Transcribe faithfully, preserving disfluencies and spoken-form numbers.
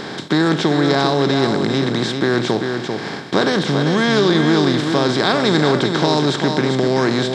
spiritual reality and that we need to be spiritual. But it's really, really fuzzy. I don't even know what to call this group anymore. It used to